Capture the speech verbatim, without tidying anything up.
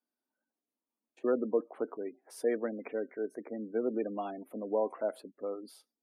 She read the book quickly, savoring the characters that came vividly to mind from the well-crafted prose.